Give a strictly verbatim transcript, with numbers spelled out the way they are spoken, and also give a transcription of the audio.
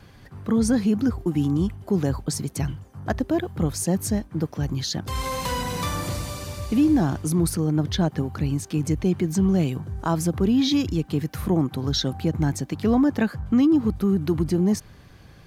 Про загиблих у війні колег-освітян. А тепер про все це докладніше. Війна змусила навчати українських дітей під землею, а в Запоріжжі, яке від фронту лише в п'ятнадцяти кілометрах, нині готують до будівництва